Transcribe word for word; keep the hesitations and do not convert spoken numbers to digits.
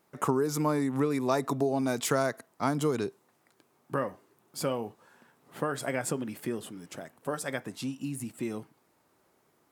charisma, really likable on that track. I enjoyed it. Bro, so first I got so many feels from the track. First I got the G-Eazy feel.